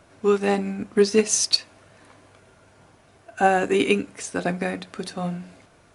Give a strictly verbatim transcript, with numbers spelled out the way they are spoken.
will then resist uh, the inks that I'm going to put on.